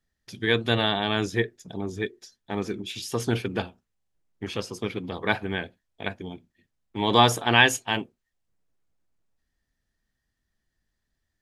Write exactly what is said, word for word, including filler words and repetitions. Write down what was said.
بجد انا انا زهقت انا زهقت انا زهقت مش هستثمر في الذهب. مش هستثمر في الذهب، رايح دماغي. رايح دماغي. الموضوع س- انا عايز أن...